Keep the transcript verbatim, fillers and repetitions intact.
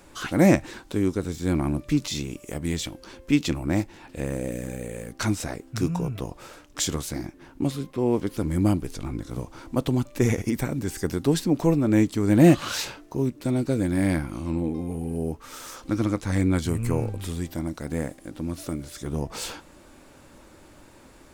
かね、はい、という形でのあのピーチアビエーション、ピーチのね、えー、関西空港と釧路線、まあ、それと別は女満別なんだけど、まあ、泊まっていたんですけど、どうしてもコロナの影響でね、はい、こういった中でね、あのー、なかなか大変な状況続いた中で泊まってたんですけど、